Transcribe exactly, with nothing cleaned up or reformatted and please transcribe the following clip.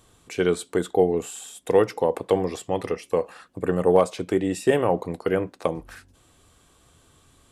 через поисковую строчку, а потом уже смотришь, что, например, у вас четыре и семь, а у конкурента там